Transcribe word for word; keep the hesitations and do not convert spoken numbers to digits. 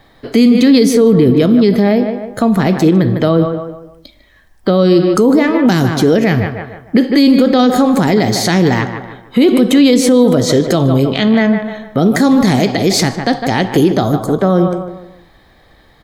Tin Chúa Giêsu đều giống như thế, không phải chỉ mình tôi. Tôi cố gắng bào chữa rằng đức tin của tôi không phải là sai lạc. Huyết của Chúa Giêsu và sự cầu nguyện ăn năn vẫn không thể tẩy sạch tất cả kỹ tội của tôi.